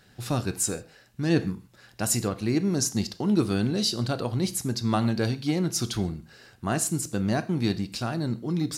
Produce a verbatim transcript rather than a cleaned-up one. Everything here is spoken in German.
Sofaritze, Milben. Dass sie dort leben, ist nicht ungewöhnlich und hat auch nichts mit mangelnder Hygiene zu tun. Meistens bemerken wir die kleinen, unliebsame